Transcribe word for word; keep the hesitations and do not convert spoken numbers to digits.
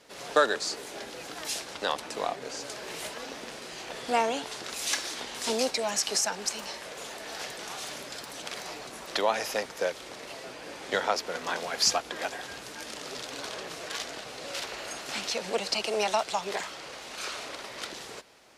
Burgers. No, too obvious. Larry, I need to ask you something. Do I think that your husband and my wife slept together? Thank you. It would have taken me a lot longer.